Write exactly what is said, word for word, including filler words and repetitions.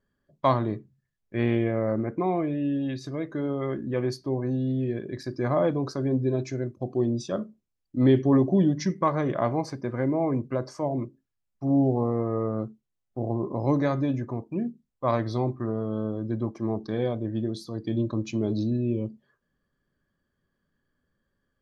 parler. Et euh, maintenant, il- c'est vrai qu'il y a les stories, et cetera. Et donc, ça vient de dénaturer le propos initial. Mais pour le coup, YouTube, pareil. Avant, c'était vraiment une plateforme pour, euh, pour regarder du contenu. Par exemple, euh, des documentaires, des vidéos de storytelling, comme tu m'as dit, euh,